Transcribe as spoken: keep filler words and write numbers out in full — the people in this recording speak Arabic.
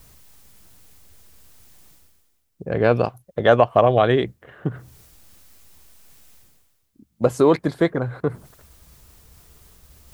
يا جدع يا جدع حرام عليك. بس قلت الفكرة.